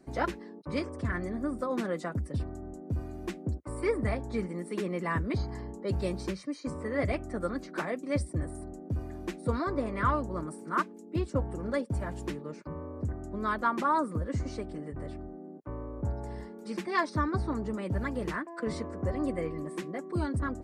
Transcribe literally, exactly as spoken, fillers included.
yapacak, cilt kendini hızla onaracaktır. Siz de cildinizi yenilenmiş ve gençleşmiş hissederek tadını çıkarabilirsiniz. Somon D N A uygulamasına birçok durumda ihtiyaç duyulur. Bunlardan bazıları şu şekildedir. Ciltte yaşlanma sonucu meydana gelen kırışıklıkların giderilmesinde bu yöntem